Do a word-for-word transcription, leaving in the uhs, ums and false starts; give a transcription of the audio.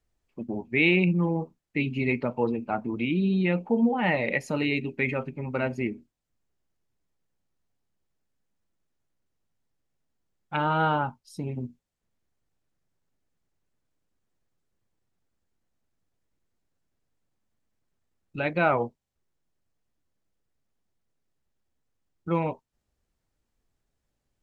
do governo? Tem direito à aposentadoria? Como é essa lei aí do P J aqui no Brasil? Ah, sim. Legal. Pronto.